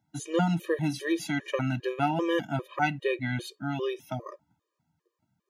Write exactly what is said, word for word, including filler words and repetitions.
is known for his research on the development of Heidegger's early thought.